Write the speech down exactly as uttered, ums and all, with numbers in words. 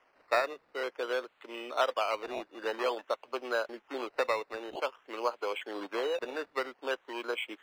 كانت كذلك من أربعة أبريل إلى اليوم تقبلنا مئتين وسبعة وثمانين شخص من واحد وعشرين ولاية. بالنسبة لتماسي ولا شيء